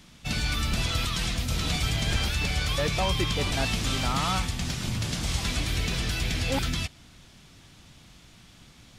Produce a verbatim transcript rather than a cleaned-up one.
ได้ต้องสิบเอ็ดนาทีนะ